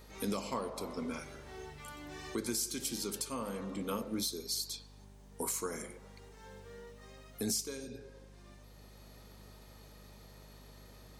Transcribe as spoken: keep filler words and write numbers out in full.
in the heart of the matter, where the stitches of time do not resist or fray. Instead,